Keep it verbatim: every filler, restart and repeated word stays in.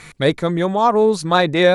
Make 'em your models, my dear.